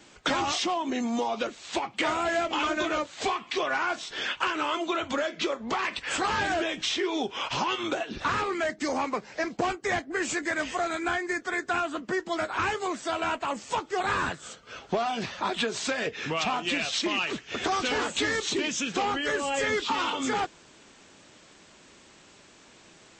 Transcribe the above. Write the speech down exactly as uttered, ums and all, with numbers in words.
Come show me, motherfucker. I am I'm gonna fuck your ass and I'm gonna break your back. I'll make you humble. I'll make you humble. In Pontiac, Michigan, in front of ninety-three thousand people that I will sell out, I'll fuck your ass. Well, I just say, well, talk yeah, is cheap. Fine. Talk so is cheap. This is the talk real is cheap. Um,